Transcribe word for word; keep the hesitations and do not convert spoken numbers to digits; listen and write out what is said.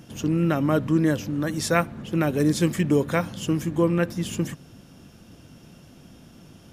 sun nuna ma duniya suna isa, suna ganin sun fi doka, sun fi gwamnati, sun fi